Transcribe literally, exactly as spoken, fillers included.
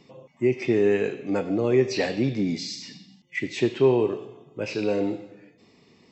یک مبنای جدیدی است که چطور مثلا